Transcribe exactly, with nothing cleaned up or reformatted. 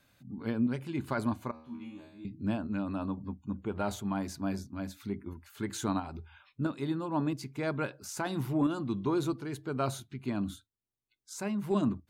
não é que ele faz uma fraturinha ali, né, no, no, no pedaço mais, mais, mais flexionado. Não, ele normalmente quebra, saem voando dois ou três pedaços pequenos. Saem voando,